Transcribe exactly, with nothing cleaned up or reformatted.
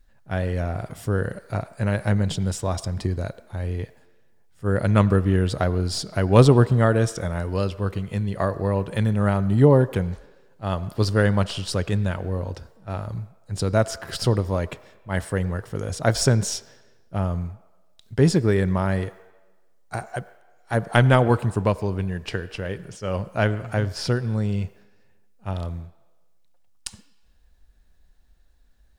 I, uh, for, uh, and I, I mentioned this last time too, that I, for a number of years, I was, I was a working artist and I was working in the art world in and around New York, and, um, was very much just like in that world. Um, and so that's sort of like my framework for this. I've since, um, basically in my, I, I, I'm now working for Buffalo Vineyard Church, right? So I've, I've certainly, um,